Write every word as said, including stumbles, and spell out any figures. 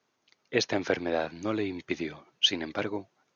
Esta enfermedad no le impidió, sin embargo